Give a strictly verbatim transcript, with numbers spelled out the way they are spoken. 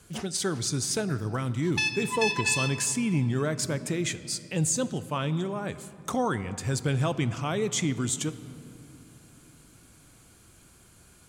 Management services centered around you. They focus on exceeding your expectations and simplifying your life. Corient has been helping high achievers just